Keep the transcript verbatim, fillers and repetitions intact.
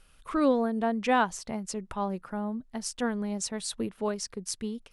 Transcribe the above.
"Cruel and unjust," answered Polychrome, as sternly as her sweet voice could speak.